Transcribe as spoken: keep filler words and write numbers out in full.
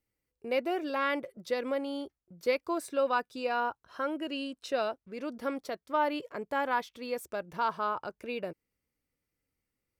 Netherlands, Germany, Czechoslovakia, Hungary च विरुद्धं चत्वारि अन्ताराष्ट्रियस्पर्धाः अक्रीडन्।